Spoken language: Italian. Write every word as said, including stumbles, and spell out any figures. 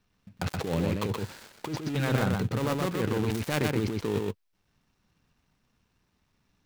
a scuola. Ecco, questo narrante prova proprio a rovesciare questo